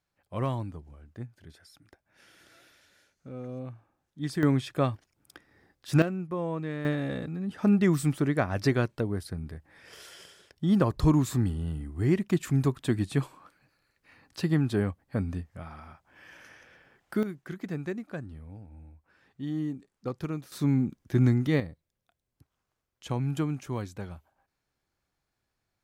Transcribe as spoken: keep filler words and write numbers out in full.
Around the World 들으셨습니다. 어, 이소영 씨가 지난번에는 현디 웃음소리가 아재 같다고 했었는데 이 너털 웃음이 왜 이렇게 중독적이죠? 책임져요, 현디. 아, 그 그렇게 된다니까요. 이 너털 웃음 듣는 게 점점 좋아지다가